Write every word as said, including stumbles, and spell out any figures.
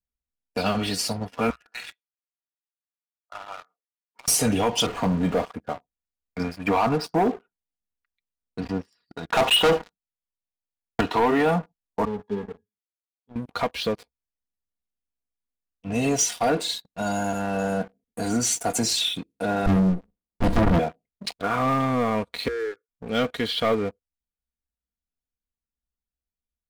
Dann habe ich jetzt noch eine Frage. Äh, Was ist denn die Hauptstadt von Südafrika? Ist es Johannesburg? Ist es äh, Kapstadt? Pretoria? Oder Durban? Hm, Kapstadt. Nee, ist falsch. Äh, es ist tatsächlich ähm, Pretoria. Ah, okay. Ja, okay, schade.